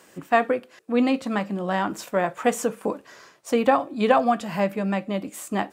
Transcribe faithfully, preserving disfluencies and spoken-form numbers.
fabric, we need to make an allowance for our presser foot. So you don't, you don't want to have your magnetic snap